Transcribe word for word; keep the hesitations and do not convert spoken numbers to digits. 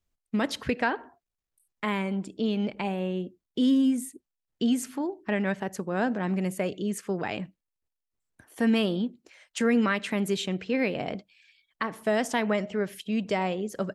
much quicker and in a ease, easeful, I don't know if that's a word, but I'm going to say easeful way. For me, during my transition period, at first I went through a few days of